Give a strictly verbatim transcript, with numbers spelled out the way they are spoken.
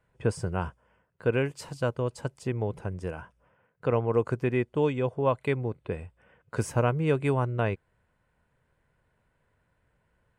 폈으나 그를 찾아도 찾지 못한지라. 그러므로 그들이 또 여호와께 묻되 그 사람이 여기 왔나이까?